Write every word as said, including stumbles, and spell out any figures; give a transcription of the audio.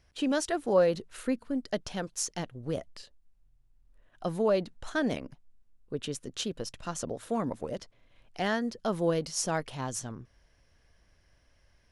She must avoid frequent attempts at wit. Avoid punning, which is the cheapest possible form of wit, and avoid sarcasm.